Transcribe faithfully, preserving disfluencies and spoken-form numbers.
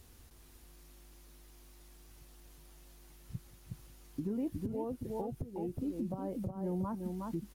The lift was operated by pneumatic